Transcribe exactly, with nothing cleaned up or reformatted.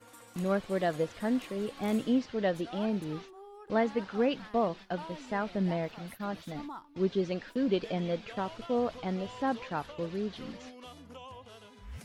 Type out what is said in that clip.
Northward of this country and eastward of the Andes lies the great bulk of the South American continent, which is included in the tropical and the subtropical regions.